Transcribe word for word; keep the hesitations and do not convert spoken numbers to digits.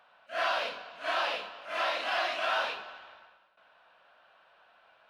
Roy, Roy, Roy, Roy, Roy.